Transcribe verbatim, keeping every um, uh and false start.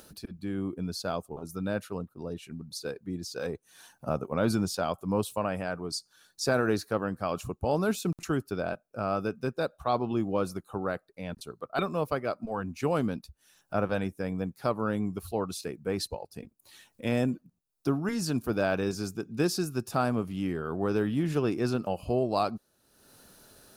to do in the South was, the natural inclination would say, be to say uh, that when I was in the South, the most fun I had was Saturdays covering college football. And there's some truth to that, uh, that, that that probably was the correct answer. But I don't know if I got more enjoyment out of anything than covering the Florida State baseball team. And the reason for that is, is that this is the time of year where there usually isn't a whole lot